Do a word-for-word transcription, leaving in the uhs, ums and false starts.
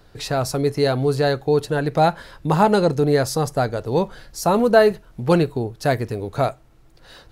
शिक्षा समिति मुज्याएको ओछनालिपा महानगर दुनिया संस्थागत हो सामुदायिक बनेको चाकेतेङ्गु ख